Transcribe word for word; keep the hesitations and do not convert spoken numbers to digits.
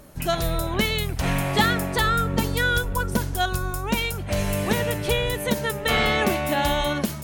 Going downtown, the young ones are going with the kids in America.